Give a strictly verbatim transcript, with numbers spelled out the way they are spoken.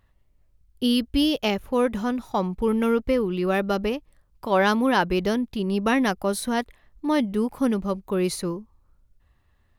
E P F অ'ৰ ধন সম্পূৰ্ণৰূপে উলিওৱাৰ বাবে কৰা মোৰ আবেদন তিনিবাৰ নাকচ হোৱাত মই দুখ অনুভৱ কৰিছোঁ।